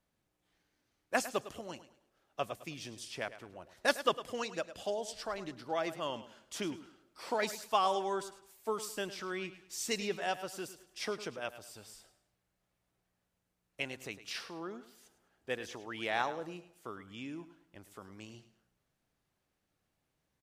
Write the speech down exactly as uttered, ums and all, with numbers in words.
That's the point of Ephesians chapter one. That's the point that Paul's trying to drive home to Christ followers, first century, city of Ephesus, church of Ephesus. And it's a truth that is reality for you and for me.